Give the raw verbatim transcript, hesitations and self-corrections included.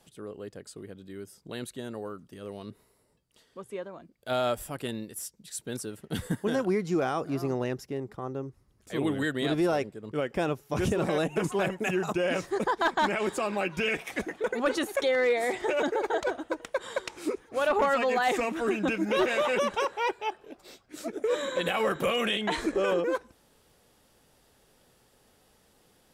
It's a latex, so we had to do with lambskin or the other one. What's the other one? Uh, fucking, it's expensive. Wouldn't that weird you out, using a lambskin condom? It would weird me out. Would it be like, you're like kind of fucking a lamb? This lamb to your death. Now it's on my dick. Which is scarier? What a horrible like life. Suffering didn't end. And now we're boning. Oh.